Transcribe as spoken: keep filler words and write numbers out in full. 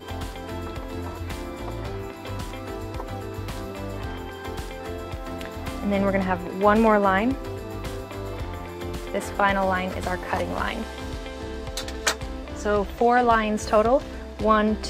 And then we're going to have one more line. This final line is our cutting line. So four lines total. One,